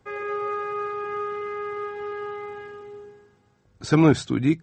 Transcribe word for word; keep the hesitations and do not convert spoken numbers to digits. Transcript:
Со мной в студии